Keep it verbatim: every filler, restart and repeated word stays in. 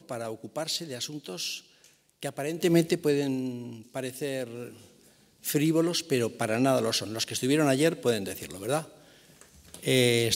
para ocuparse de asuntos que aparentemente pueden parecer frívolos, pero para nada lo son. Los que estuvieron ayer pueden decirlo, ¿verdad? Eh,